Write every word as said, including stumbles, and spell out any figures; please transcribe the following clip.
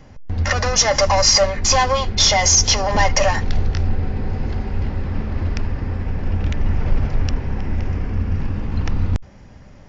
Продолжать осемь целых шесть километра.